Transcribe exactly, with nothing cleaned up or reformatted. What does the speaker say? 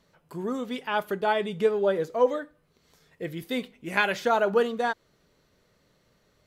Groovy Aphrodite giveaway is over. If you think you had a shot at winning that,